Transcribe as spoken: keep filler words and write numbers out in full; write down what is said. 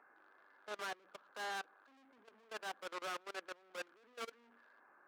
مالي خطاب کله چې زموږ دا پروګرامونه زموږ ملګري اوري